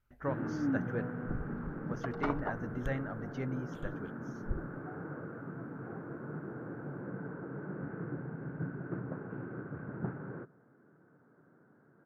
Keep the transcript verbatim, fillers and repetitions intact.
Etrog's statuette was retained as the design of the Jenny statuettes.